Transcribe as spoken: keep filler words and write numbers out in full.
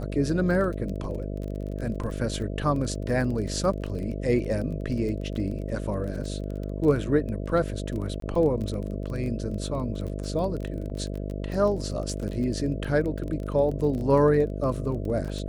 is an American poet, and Professor Thomas Danley Suppley, A M, P H D, F R S, who has written a preface to his Poems of the Plains and Songs of the Solitudes, tells us that he is entitled to be called the Laureate of the West,